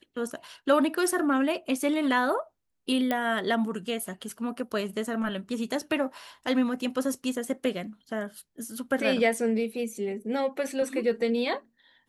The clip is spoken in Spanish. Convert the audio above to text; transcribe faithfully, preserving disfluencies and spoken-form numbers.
todo está- Lo único desarmable es el helado y la, la hamburguesa, que es como que puedes desarmarlo en piecitas, pero al mismo tiempo esas piezas se pegan. O sea, es súper Sí, raro. ya son difíciles. No, pues los que Ujú. yo tenía.